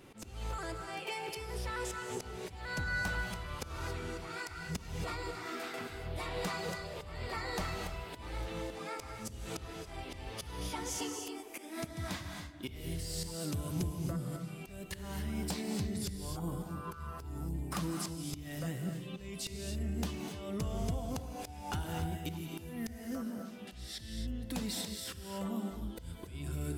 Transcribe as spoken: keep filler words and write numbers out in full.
夜色落幕的太执着，不哭泣眼泪全掉落。爱一个人是对是错，为何